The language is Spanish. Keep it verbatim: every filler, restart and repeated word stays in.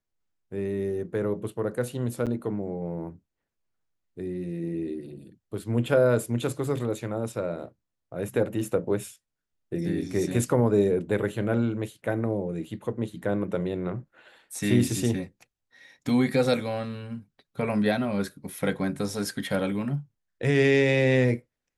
Eh, pero pues por acá sí me sale como eh, pues muchas, muchas cosas relacionadas a, a este artista, pues, Sí, eh, sí, que, que es sí. como de, de regional mexicano o de hip hop mexicano también, ¿no? Sí, Sí, sí, sí, sí. sí. ¿Tú ubicas algún colombiano o es- frecuentas escuchar alguno? Eh,